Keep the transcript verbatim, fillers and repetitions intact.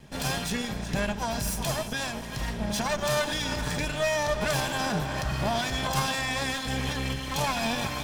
جيتها أصطبن شرالي خرابنا واي واي من واي